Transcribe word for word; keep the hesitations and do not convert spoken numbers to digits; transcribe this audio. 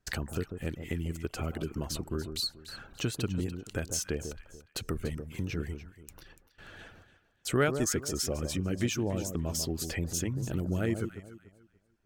discomfort at any of the targeted muscle groups. Just omit that step to prevent injury. Throughout this exercise, you may visualize the muscles tensing and a wave of